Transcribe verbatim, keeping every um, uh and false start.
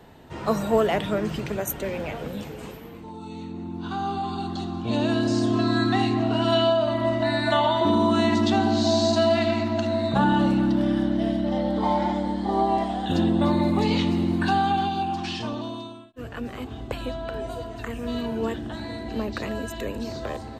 a hole at home. People are staring at me. I'm at Pip. I don't know what my granny is doing here, but